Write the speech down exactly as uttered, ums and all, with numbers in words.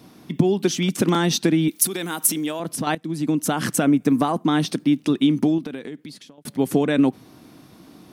Boulder Schweizer Meisterin. Zudem hat sie im Jahr zweitausendsechzehn mit dem Weltmeistertitel im Bouldern etwas geschafft, wo vorher noch